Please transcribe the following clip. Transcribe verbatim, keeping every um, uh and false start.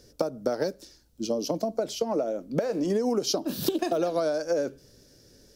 pas de barrette. J'entends pas le chant là. Ben, il est où le chant? Alors, euh, euh,